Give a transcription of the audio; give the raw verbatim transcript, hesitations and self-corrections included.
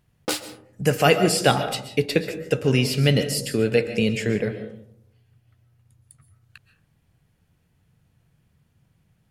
The fight was stopped. It took the police minutes to evict the intruder.